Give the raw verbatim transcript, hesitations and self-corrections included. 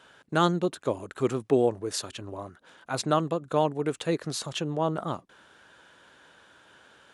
None but God could have borne with such an one, as none but God would have taken such an one up.